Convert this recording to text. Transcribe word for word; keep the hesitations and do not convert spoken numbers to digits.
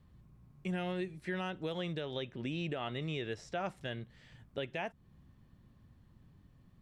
you know, if you're not willing to like lead on any of this stuff, then like that